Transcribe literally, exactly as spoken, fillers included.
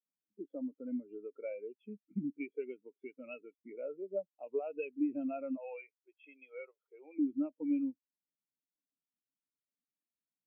samo to ne može do kraja reći, prije svega zbog svjetonazorskih razloga, a vlada je bliža naravno ovoj većini u Europskoj uniji uz napomenu